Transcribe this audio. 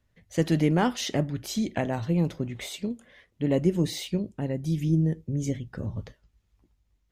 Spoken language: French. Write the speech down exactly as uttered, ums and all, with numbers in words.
Cette démarche aboutit à la réintroduction de la dévotion à la Divine Miséricorde.